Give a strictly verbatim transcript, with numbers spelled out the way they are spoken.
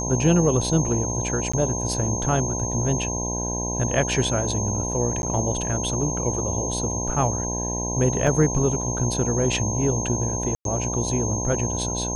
The General Assembly of the Church met at the same time with the Convention, and exercising an authority almost absolute over the whole civil power, made every political consideration yield to their theological zeal and prejudices.